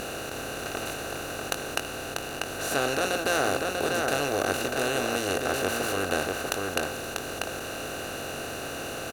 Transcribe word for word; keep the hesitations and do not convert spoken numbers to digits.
Sanda da wɔde kan wɔ ate dan mu no yɛ afɛ foforɔ da.